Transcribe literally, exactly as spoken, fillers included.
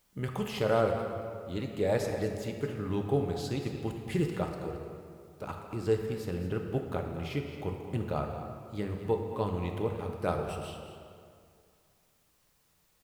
مےٚ کھوٚت شرارت ییٚلہ گیس ایجنسی پیٹھ لوٗکو مےٚ سۭتۍ بُتھ پھرتھ کتھ کٔر تہٕ اکھ اضٲفی سلنڈر بک کرنہٕ نش کوٚرکھ انکار ییٚمیُک بہٕ قانونی طور حقدار اوسُس۔